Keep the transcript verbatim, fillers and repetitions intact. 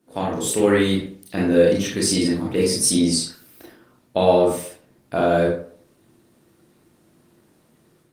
Carnival story and the intricacies and complexities of uh,